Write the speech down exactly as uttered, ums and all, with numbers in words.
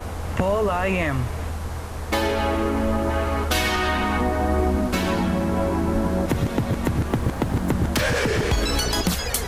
Paul I am.